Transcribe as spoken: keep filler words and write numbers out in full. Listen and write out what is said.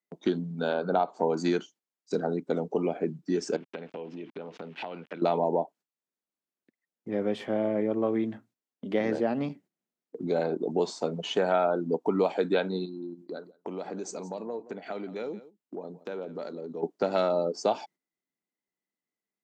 ممكن نلعب فوازير زي اللي هنتكلم، كل واحد يسأل التاني فوازير كده مثلا نحاول نحلها مع بعض. يا باشا يلا بينا، جاهز يعني؟ جاهز. بص هنمشيها لو كل واحد يعني يعني كل واحد يسأل مرة والتاني يحاول يجاوب، وهنتابع بقى لو جاوبتها صح